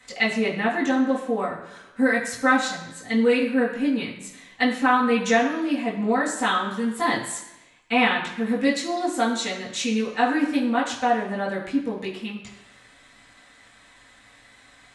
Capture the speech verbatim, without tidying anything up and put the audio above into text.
as he had never done before, her expressions and weighed her opinions, and found they generally had more sound than sense, and her habitual assumption that she knew everything much better than other people became